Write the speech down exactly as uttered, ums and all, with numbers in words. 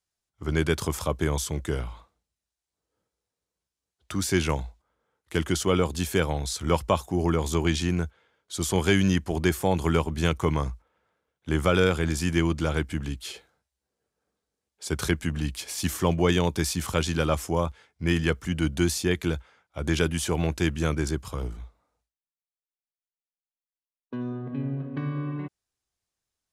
venait d'être frappé en son cœur. Tous ces gens, quelles que soient leurs différences, leurs parcours ou leurs origines, se sont réunis pour défendre leurs biens communs, les valeurs et les idéaux de la République. Cette République, si flamboyante et si fragile à la fois, née il y a plus de deux siècles, a déjà dû surmonter bien des épreuves.